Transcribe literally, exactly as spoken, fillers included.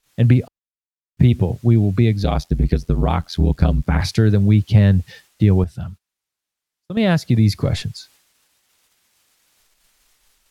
and be people, we will be exhausted because the rocks will come faster than we can deal with them. Let me ask you these questions.